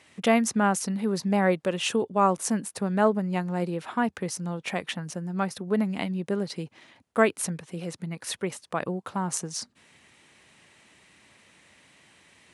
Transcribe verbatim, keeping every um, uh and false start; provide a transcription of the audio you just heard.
James Marsden, who was married but a short while since to a Melbourne young lady of high personal attractions and the most winning amiability, great sympathy has been expressed by all classes.